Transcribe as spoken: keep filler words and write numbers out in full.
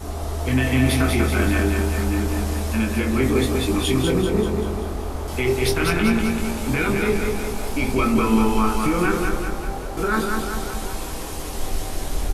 en, en esta situación, en el, en el, en el circuito este, sino simplemente eh, están aquí delante y cuando accionan atrás